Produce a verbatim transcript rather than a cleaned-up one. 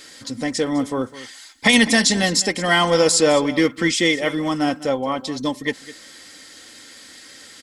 So thanks everyone for paying attention and sticking around with us. Uh, we do appreciate everyone that uh, watches. Don't forget